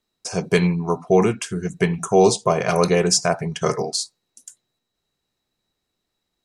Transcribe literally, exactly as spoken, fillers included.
have been reported to have been caused by alligator snapping turtles.